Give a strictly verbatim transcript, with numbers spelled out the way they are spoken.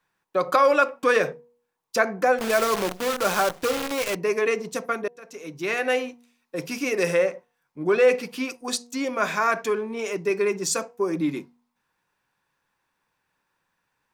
to kawlak toya caggal nyalowma gulɗo ha tonni e degereji capanɗe tati e jeenayi e kikiɗe he nguleki ki ustima ha tolni e degereji sappo e ɗiɗi.